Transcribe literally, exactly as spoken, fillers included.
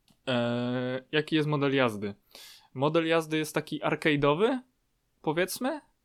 E, jaki jest model jazdy? Model jazdy jest taki arcade'owy, powiedzmy.